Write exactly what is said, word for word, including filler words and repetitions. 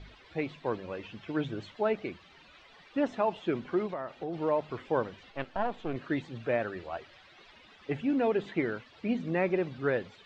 paste formulation to resist flaking. This helps to improve our overall performance and also increases battery life. If you notice here, these negative grids